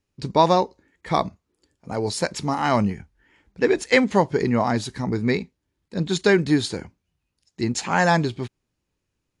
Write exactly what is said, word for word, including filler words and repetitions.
To Bothwell, come, and I will set my eye on you. But if it's improper in your eyes to come with me, then just don't do so. The entire land is before